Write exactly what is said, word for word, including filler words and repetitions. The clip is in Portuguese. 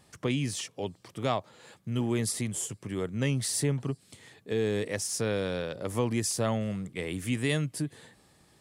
países ou de Portugal no ensino superior. Nem sempre uh, essa avaliação é evidente.